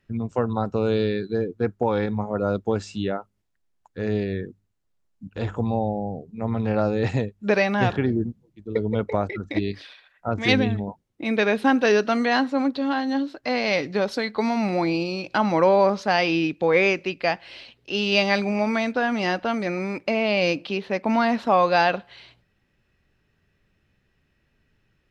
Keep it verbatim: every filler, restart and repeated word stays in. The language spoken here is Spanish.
en un formato de, de, de poemas, ¿verdad? De poesía. Eh, es como una manera de, de Drenar. escribir un poquito lo que me pasa, así, así Mire, mismo. interesante. Yo también hace muchos años, eh, yo soy como muy amorosa y poética y en algún momento de mi vida también eh, quise como desahogar